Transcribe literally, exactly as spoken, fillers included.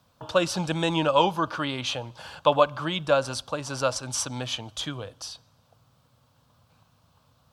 place in dominion over creation, but what greed does is places us in submission to it.